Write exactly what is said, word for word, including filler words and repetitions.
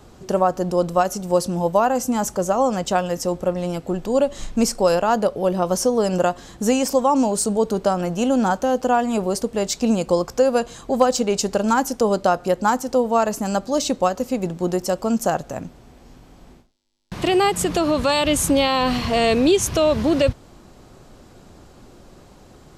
Тривати до двадцять восьмого вересня, сказала начальниця управління культури міської ради Ольга Василиндра. За її словами, у суботу та неділю на Театральній виступлять шкільні колективи. Увечері чотирнадцятого та п'ятнадцятого вересня на площі Петефі відбудуться концерти. тринадцятого вересня місто буде